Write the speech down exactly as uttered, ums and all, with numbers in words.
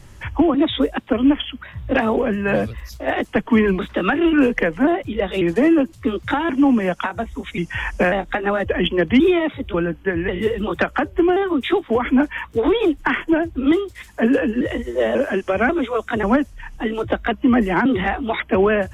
هو نفسه يأثر نفسه، راهو التكوين المستمر كذا إلى غير ذلك. نقارنوا ما يقع بث في قنوات أجنبية في الدول المتقدمة ونشوفوا احنا وين احنا من البرامج والقنوات المتقدمة اللي عندها محتوى